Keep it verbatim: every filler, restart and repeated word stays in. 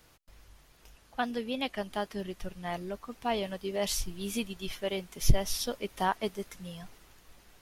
Quando viene cantato il ritornello compaiono diversi visi di differente sesso, età ed etnia.